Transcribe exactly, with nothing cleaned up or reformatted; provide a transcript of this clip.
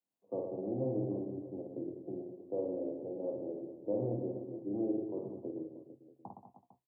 Так, у меня возмутительно коллективно специальное пленарное заседание для проведения рекордных выборов.